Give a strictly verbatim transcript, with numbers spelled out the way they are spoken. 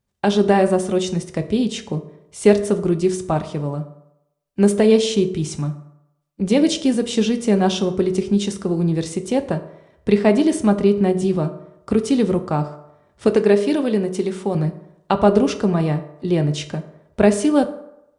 Ожидая за срочность копеечку, сердце в груди вспархивало. Настоящие письма. Девочки из общежития нашего политехнического университета приходили смотреть на диво, крутили в руках, фотографировали на телефоны, а подружка моя, Леночка, просила